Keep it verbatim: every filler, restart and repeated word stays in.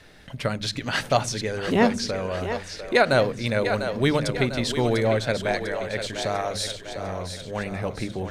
I'm trying to just get my thoughts together real yeah. quick. So, uh, yeah. yeah, no, you know, when we went to P T school, we always had a background on exercise, uh, wanting to help people